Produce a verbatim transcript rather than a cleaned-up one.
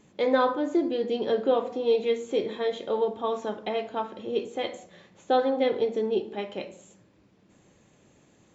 in the opposite building a group of teenagers sit hunched over piles of aircraft headsets slotting them into neat packets